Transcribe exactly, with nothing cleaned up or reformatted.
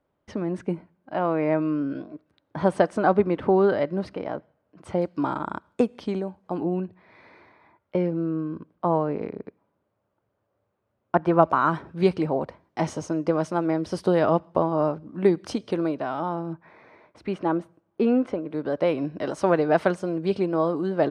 som menneske. Og øhm, havde sat sådan op i mit hoved, at nu skal jeg tabe mig et kilo om ugen. Øhm, og, øh, og det var bare virkelig hårdt. Altså sådan, det var sådan noget med, så stod jeg op og løb ti kilometer og spiste nærmest ingenting i løbet af dagen. Eller så var det i hvert fald sådan virkelig noget udvalg